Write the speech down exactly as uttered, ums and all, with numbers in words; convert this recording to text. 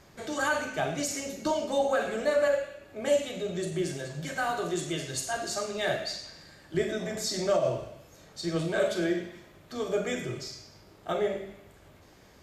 Too radical. These things don't go well. You never make it in this business. Get out of this business. Study something else. Little did she know, she was nurturing two of the Beatles. I mean,